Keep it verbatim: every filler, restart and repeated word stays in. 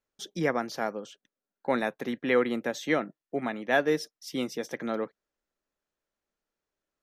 y avanzados, con la triple orientación: Humanidades, Ciencias, Tecnología.